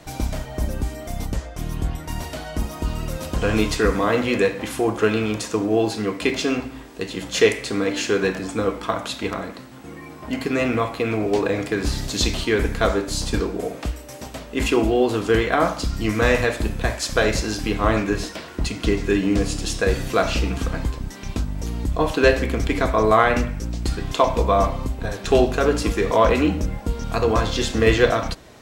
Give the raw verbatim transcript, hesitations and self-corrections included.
I don't need to remind you that before drilling into the walls in your kitchen that you've checked to make sure that there's no pipes behind. You can then knock in the wall anchors to secure the cupboards to the wall. If your walls are very out, you may have to pack spaces behind this to get the units to stay flush in front. After that, we can pick up a line to the top of our uh, tall cupboards if there are any, otherwise just measure up